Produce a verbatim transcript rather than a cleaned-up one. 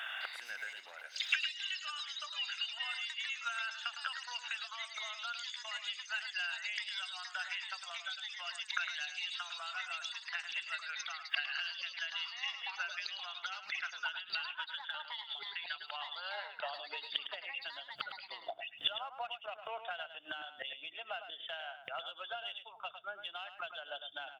Sizi neden ibaret? Birinci kanunda boşluq var idi və saxta profil adlardan istifadə etməklə, eyni zamanda hesablardan istifadə etməklə insanlara qarşı təhqir və böhtan hərəkətləri edilir və belə olanda bu şəxslərin məlumatı olması ilə bağlı qanunvericilikdə heç nədən tutulmamışdır. Cənab Baş Prokuror tərəfindən Milli Məclisə Azərbaycan Respublikasının Cinayət Məcəlləsinə